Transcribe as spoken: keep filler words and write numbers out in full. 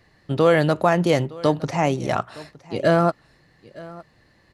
很多人的观点都不太一样。也呃，